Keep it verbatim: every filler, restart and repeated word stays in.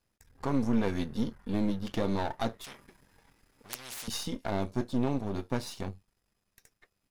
Comme vous l'avez dit, le médicament Atu bénéficie à un petit nombre de patients.